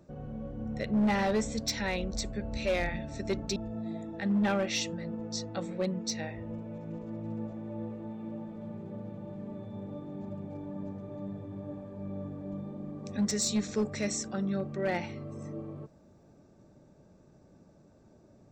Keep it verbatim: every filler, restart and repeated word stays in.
that now is the time to prepare for the deep and nourishment of winter. And as you focus on your breath,